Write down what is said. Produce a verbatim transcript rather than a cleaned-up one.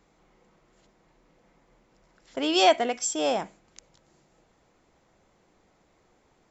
привет алексея